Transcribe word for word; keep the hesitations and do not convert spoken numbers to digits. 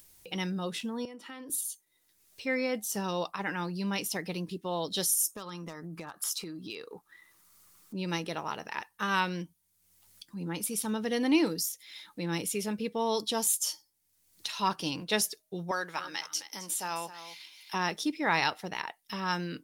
an emotionally intense period. So I don't know, you might start getting people just spilling their guts to you. You might get a lot of that. Um, we might see some of it in the news. We might see some people just talking, just word vomit. And so uh, keep your eye out for that. Um,